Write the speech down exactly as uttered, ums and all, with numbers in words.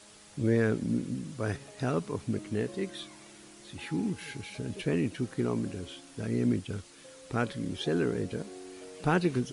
where by help of magnetics, it's a huge, twenty-two kilometers diameter particle accelerator, particles